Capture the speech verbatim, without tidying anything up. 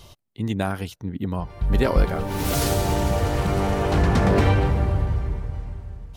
in die Nachrichten wie immer mit der Olga.